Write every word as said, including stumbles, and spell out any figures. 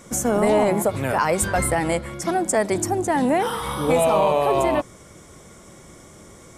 네, 그래서 네. 그 아이스박스 안에 천 원짜리 천장을 해서 편지를